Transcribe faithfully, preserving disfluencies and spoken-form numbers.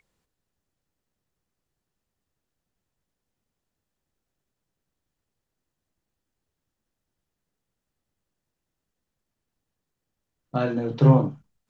al neutrón.